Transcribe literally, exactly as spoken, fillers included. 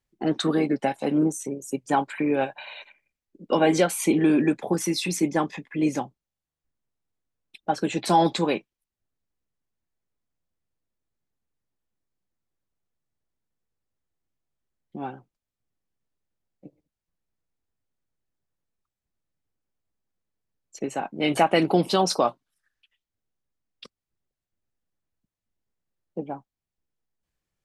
entouré de ta famille, c'est, c'est bien plus, euh, on va dire, c'est le, le processus est bien plus plaisant parce que tu te sens entouré. Voilà. C'est ça. Il y a une certaine confiance, quoi. C'est ça.